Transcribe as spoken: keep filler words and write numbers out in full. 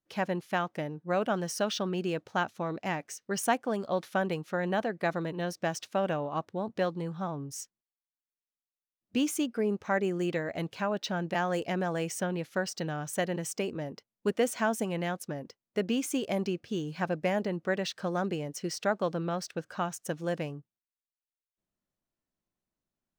Kevin Falcon, wrote on the social media platform X, recycling old funding for another government knows best photo op won't build new homes. B C Green Party leader and Cowichan Valley M L A Sonia Furstenau said in a statement, "With this housing announcement, the B C N D P have abandoned British Columbians who struggle the most with costs of living."